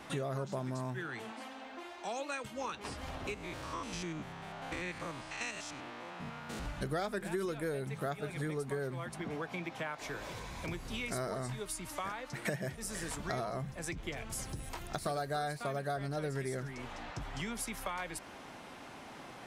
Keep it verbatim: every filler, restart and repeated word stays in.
Yeah, I hope I'm wrong. All at once, it becomes you. It becomes The graphics That's do look good. Graphics do look good. Arts we've been working to capture, and with E A Sports uh-uh. U F C five, this is as real uh-uh. as it gets. I saw that guy. I saw that guy in another video. History, U F C five is